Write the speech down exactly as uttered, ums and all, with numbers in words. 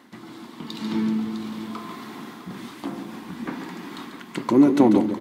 Donc en attendant